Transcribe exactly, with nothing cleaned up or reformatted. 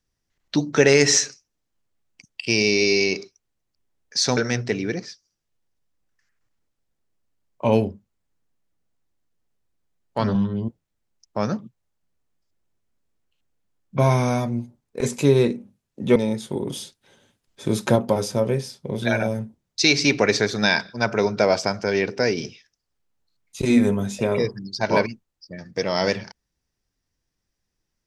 ¿Tú crees que son realmente libres Oh, o no? mm, ¿O no? va, es que yo tiene sus, sus capas, ¿sabes? O Claro. sea, Sí, sí, por eso es una, una pregunta bastante abierta y sí, hay que demasiado. desmenuzarla O- bien. O sea, pero a ver,